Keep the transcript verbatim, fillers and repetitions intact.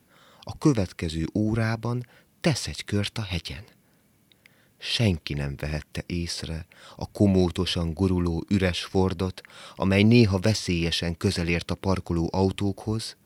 A következő órában tesz egy kört a hegyen. Senki nem vehette észre a komótosan guruló üres Fordot, amely néha veszélyesen közel ért a parkoló autókhoz,